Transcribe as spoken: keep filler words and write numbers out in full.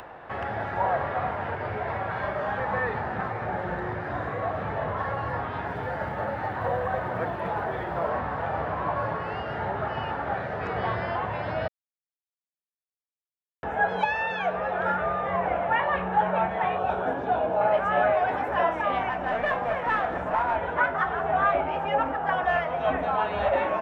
If you're not come down early,